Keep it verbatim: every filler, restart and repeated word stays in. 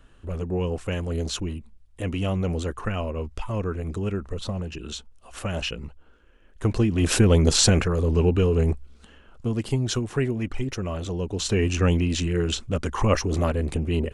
by the royal family and suite, and beyond them was a crowd of powdered and glittered personages of fashion, completely filling the center of the little building, though the king so frequently patronized the local stage during these years that the crush was not inconvenient.